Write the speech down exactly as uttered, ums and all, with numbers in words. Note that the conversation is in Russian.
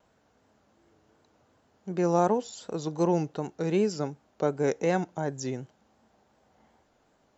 белорус с грунтом ризом пгм один